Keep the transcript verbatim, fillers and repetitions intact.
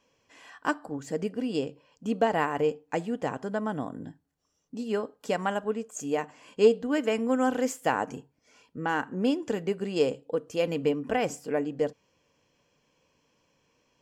Accusa De Grieux di barare aiutato da Manon. Dio chiama la polizia e i due vengono arrestati, ma mentre De Grieux ottiene ben presto la libertà